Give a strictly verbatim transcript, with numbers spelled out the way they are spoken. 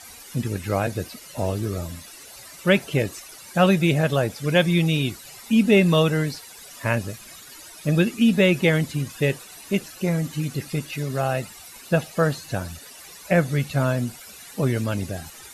into a drive that's all your own. Brake kits, L E D headlights, whatever you need, eBay Motors has it. And with eBay Guaranteed Fit, it's guaranteed to fit your ride the first time, every time, or your money back.